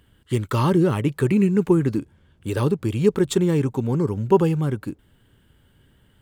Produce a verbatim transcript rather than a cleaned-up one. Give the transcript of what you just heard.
என் car அடிக்கடி நின்னு போயிடுது, ஏதாவது பெரிய பிரச்சனையா இருக்குமோன்னு ரொம்ப பயமா இருக்கு.